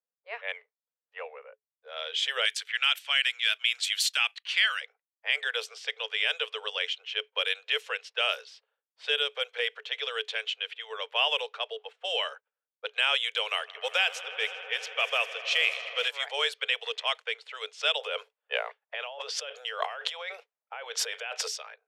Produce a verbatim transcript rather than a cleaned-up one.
Yeah. And deal with it. Uh, she writes, if you're not fighting, that means you've stopped caring. Anger doesn't signal the end of the relationship, but indifference does. Sit up and pay particular attention if you were a volatile couple before, but now you don't argue. Well, that's the big, it's about the change. But if right. you've always been able to talk things through and settle them, yeah. and all of a sudden you're arguing, I would say that's a sign.